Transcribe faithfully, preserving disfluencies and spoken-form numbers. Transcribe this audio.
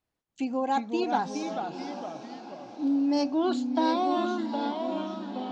figurativas. Me gusta. Me gusta.